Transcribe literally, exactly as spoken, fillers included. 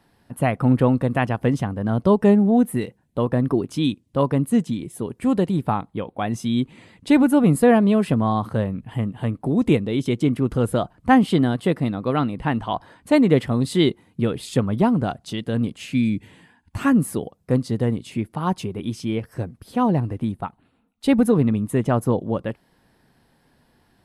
在空中跟大家分享的呢，都跟屋子，都跟古迹，都跟自己所住的地方有关系。这部作品虽然没有什么很很很古典的一些建筑特色，但是呢，却可以能够让你探讨，在你的城市有什么样的值得你去探索跟值得你去发掘的一些很漂亮的地方。这部作品的名字叫做《我的》。